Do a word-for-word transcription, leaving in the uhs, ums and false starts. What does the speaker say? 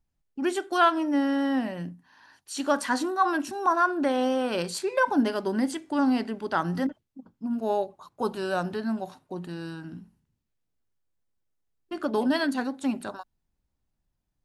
우리 집 고양이는 지가 자신감은 충만한데 실력은 내가 너네 집 고양이 애들보다 안 되는 거 같거든. 안 되는 거 같거든. 그러니까 너네는 자격증 있잖아.